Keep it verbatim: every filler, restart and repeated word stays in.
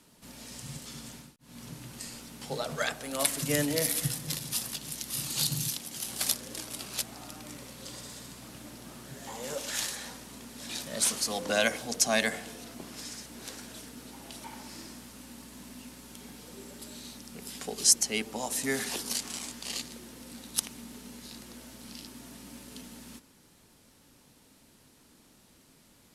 Pull that wrapping off again here. Yep. Yeah, this looks a little better, a little tighter. Pull this tape off here.